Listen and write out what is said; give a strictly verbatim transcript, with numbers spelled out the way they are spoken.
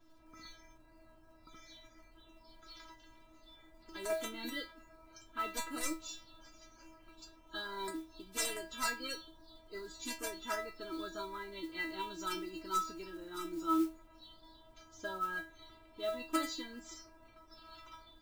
I recommend it. Hydra Coach. Um, you can get it at Target. It was cheaper at Target than it was online at, at Amazon, but you can also get it at Amazon. So, uh, if you have any questions,